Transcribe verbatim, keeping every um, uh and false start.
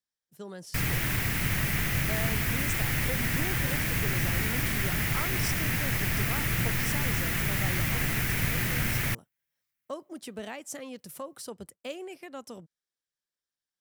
veel mensen uh, hier staat, om doelgericht te kunnen zijn, moet je je angstige gedrag opzij zetten waarbij je anderen tevreden wil stellen. Ook moet je bereid zijn je te focussen op het enige dat er op